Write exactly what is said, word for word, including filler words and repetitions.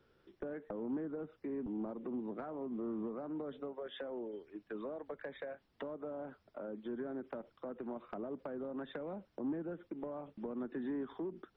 یک امید است که مردم زغم زغم داشته باشه و انتظار بکشه تا در جریان تحقیقات ما خلل پیدا نشود. امید است که با با نتیجه خوب